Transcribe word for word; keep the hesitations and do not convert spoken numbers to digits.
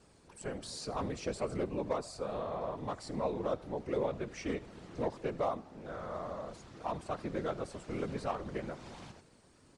წემს ამის შესაძლებლობას მაქსიმალურად მოკლევადებში მოხდება ამ სახიდე გადასასვლელების აღდგენა.